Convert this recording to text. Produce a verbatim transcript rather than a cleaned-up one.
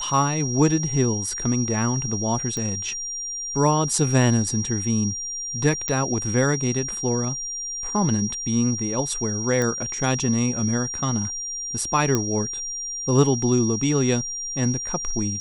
high wooded hills coming down to the water's edge. Broad savannas intervene, decked out with variegated flora, prominent being the elsewhere rare Atraginae americana, the spiderwort, the little blue lobelia, and the cupweed.